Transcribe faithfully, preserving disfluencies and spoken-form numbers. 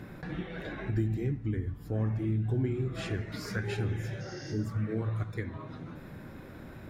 The gameplay for the Gumi ship sections is more akin.